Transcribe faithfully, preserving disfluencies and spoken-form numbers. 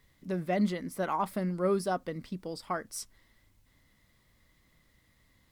the vengeance that often rose up in people's hearts.